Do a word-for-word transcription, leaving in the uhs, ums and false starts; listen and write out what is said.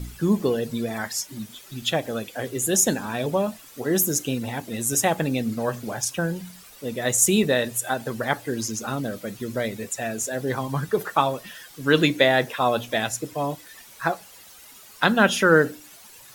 Google it, you ask, you, you check it, like, is this in Iowa? Where is this game happening? Is this happening in Northwestern? Like, I see that it's, uh, the Raptors is on there, but you're right. It has every hallmark of college, really bad college basketball. How, I'm not sure